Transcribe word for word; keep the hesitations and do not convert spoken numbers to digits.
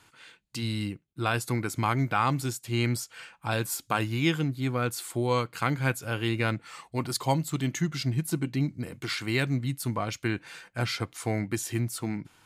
die Leistung des Magen-Darm-Systems als Barrieren jeweils vor Krankheitserregern und es kommt zu den typischen hitzebedingten Beschwerden wie zum Beispiel Erschöpfung bis hin zum